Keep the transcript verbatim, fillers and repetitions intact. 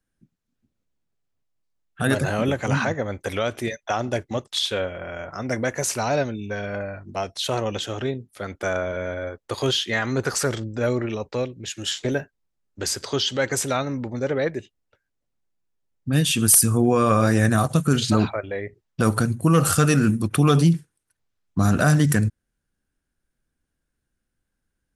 حاجه ما انا هقول تحفه. لك على حاجه، ما انت دلوقتي انت عندك ماتش، آه، عندك بقى كاس العالم ال- آه، بعد شهر ولا شهرين، فانت تخش يا عم تخسر دوري الابطال مش مشكله، بس تخش بقى كاس العالم بمدرب عدل. ماشي، بس هو يعني اعتقد مش لو صح ولا ايه؟ لو كان كولر خد البطوله دي مع الاهلي كان